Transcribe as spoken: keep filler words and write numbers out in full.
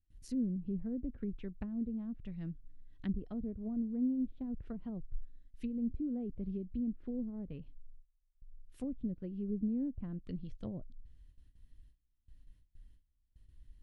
Soon he heard the creature bounding after him, and he uttered one ringing shout for help, feeling too late that he had been foolhardy. Fortunately, he was nearer camp than he thought.